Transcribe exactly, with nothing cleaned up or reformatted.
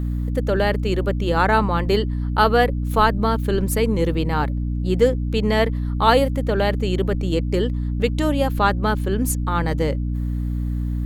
ஆயிரத்து தொள்ளாயிரத்து இருபத்தி ஆறாம் ஆண்டில் அவர் ஃபாத்மா ஃபிலிம்ஸை நிறுவினார், இது பின்னர் ஆயிரத்து தொள்ளாயிரத்து இருபத்தி எட்டில் விக்டோரியா-ஃபாத்மா ஃபிலிம்ஸ் ஆனது.